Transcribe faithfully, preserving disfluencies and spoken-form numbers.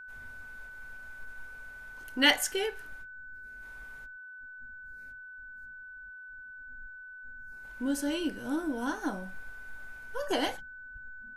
Netscape? Mosaic. Oh, wow. Okay.